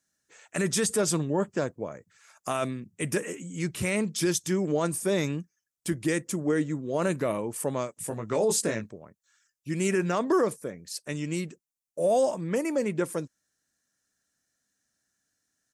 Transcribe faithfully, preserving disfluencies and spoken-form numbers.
And it just doesn't work that way. Um, it, you can't just do one thing to get to where you want to go from a from a goal standpoint. You need a number of things, and you need all many, many different